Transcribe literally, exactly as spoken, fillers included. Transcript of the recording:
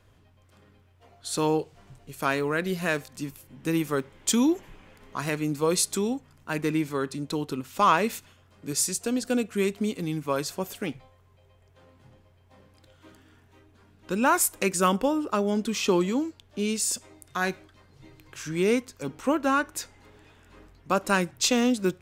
So if I already have de delivered two, I have invoice two, I delivered in total five, the system is going to create me an invoice for three. The last example I want to show you is I create a product, but I change the